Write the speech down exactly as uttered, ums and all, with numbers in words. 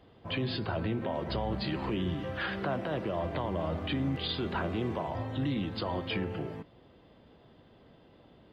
君士坦丁堡召集会议，但代表到了君士坦丁堡立遭拘捕。